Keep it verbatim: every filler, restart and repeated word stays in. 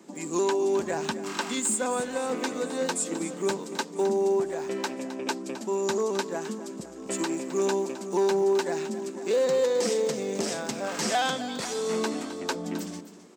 Beholder, this our love, we go there till we grow older, older, till we grow older. Yeah, yeah, yeah.